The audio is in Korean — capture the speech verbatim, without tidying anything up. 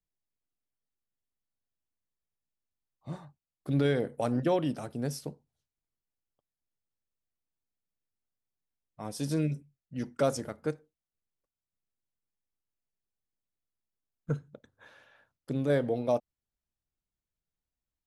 근데 완결이 나긴 했어. 아, 시즌 육까지가 끝? 근데 뭔가